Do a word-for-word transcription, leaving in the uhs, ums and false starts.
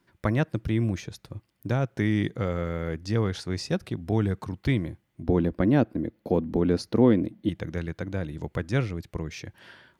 понятно преимущество. Да, ты э, делаешь свои сетки более крутыми, более понятными, код более стройный и так далее, и так далее. Его поддерживать проще.